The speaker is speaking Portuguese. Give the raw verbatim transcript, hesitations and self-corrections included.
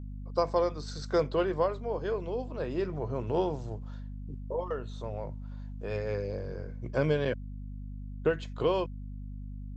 Eu tava falando desses cantores, vários morreu novo, né? Ele morreu novo, Orson, é, Eminem, Kurt Cobain.